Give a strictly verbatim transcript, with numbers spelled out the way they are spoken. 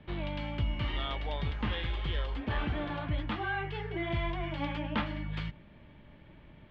I wanna say, yo.